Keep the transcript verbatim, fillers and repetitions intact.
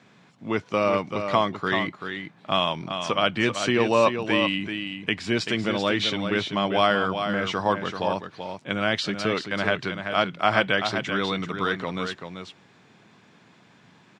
with uh, with, uh, with concrete. With concrete. Um, um, so I did so seal, I did seal up, up the, the existing, existing ventilation, ventilation with my with wire, wire measure hardware, measure cloth. hardware cloth, and then I actually and took, actually and I had to, I, I had to actually drill into the brick on this. On this.